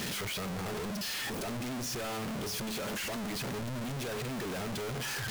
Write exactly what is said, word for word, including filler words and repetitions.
ich verstanden habe. Und dann ging es ja, das finde ich ja spannend, ich habe Ninja kennengelernt,